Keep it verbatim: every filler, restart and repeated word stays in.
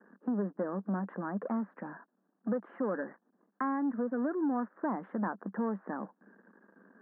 He was built much like Estra, but shorter, and with a little more flesh about the torso.